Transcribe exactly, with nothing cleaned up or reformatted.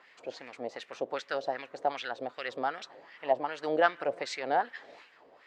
los próximos meses. Por supuesto, sabemos que estamos en las mejores manos, en las manos de un gran profesional